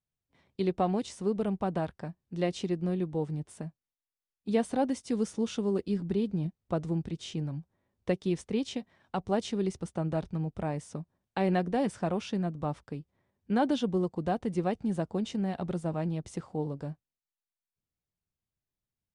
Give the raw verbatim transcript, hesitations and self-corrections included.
Или помочь с выбором подарка для очередной любовницы. Я с радостью выслушивала их бредни по двум причинам. Такие встречи оплачивались по стандартному прайсу, а иногда и с хорошей надбавкой. Надо же было куда-то девать незаконченное образование психолога.